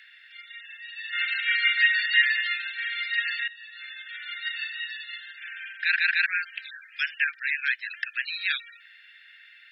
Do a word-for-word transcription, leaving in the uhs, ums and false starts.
Gargar Banda Rai Rajal Kabaniyaw